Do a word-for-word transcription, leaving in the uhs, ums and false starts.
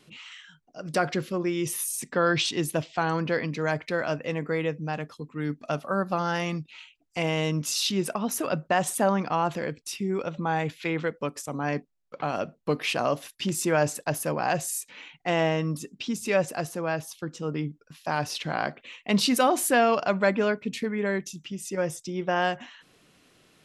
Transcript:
Doctor Felice Gersh is the founder and director of Integrative Medical Group of Irvine. And she is also a best-selling author of two of my favorite books on my uh, bookshelf, P C O S S O S and P C O S S O S Fertility Fast Track. And she's also a regular contributor to P C O S Diva.